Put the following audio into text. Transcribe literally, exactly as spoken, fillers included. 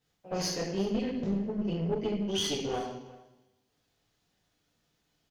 Els que tinguin un contingut impossible.